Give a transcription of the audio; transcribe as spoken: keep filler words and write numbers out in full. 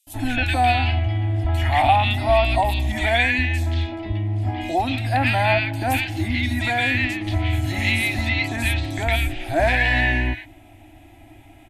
Silber kam grad auf die Welt und er merkt, dass ihm die Welt, sie, sie ist gefällt.